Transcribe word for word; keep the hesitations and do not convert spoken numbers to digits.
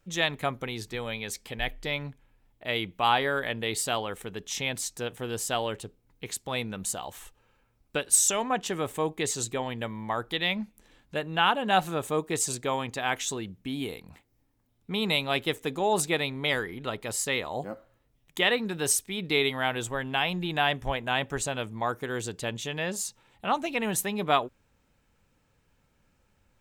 gen company's doing is connecting a buyer and a seller for the chance to, for the seller to explain themselves. But so much of a focus is going to marketing that not enough of a focus is going to actually being. Meaning, like, if the goal is getting married, like a sale, yep. getting to the speed dating round is where ninety-nine point nine percent of marketers' attention is. I don't think anyone's thinking about